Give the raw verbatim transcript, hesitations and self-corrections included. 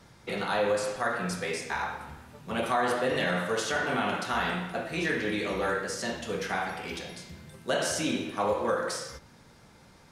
An iOS parking space app. When a car has been there for a certain amount of time, a PagerDuty alert is sent to a traffic agent. Let's see how it works.